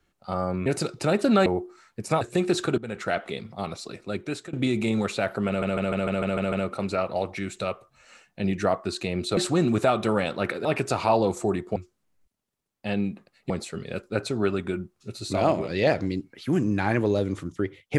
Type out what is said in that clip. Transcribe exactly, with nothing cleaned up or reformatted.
Um, you know, t- tonight's a night. It's not. I think this could have been a trap game, honestly. Like this could be a game where Sacramento comes out all juiced up, and you drop this game. So nice win without Durant, like like it's a hollow forty point, and points for me. That, that's a really good. That's a solid. No, win. Yeah, I mean he went nine of eleven from three. Him